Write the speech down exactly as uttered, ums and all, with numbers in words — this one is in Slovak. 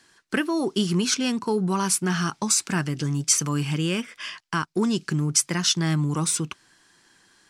Prvou ich myšlienkou bola snaha ospravedlniť svoj hriech a uniknúť strašnému rozsudku.